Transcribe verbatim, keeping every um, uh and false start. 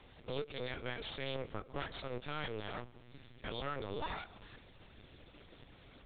looking at that scene for quite some time now, and learned a lot.